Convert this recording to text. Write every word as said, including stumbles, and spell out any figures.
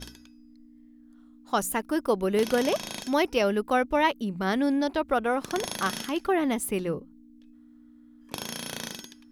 সঁচাকৈ ক'বলৈ গ'লে মই তেওঁলোকৰ পৰা ইমান উন্নত প্ৰদৰ্শন আশাই কৰা নাছিলোঁ।